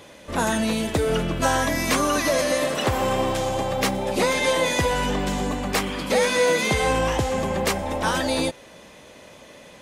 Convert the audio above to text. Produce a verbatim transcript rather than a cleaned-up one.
I need a girl like you, yeah, yeah, yeah, yeah, yeah, yeah, yeah. I need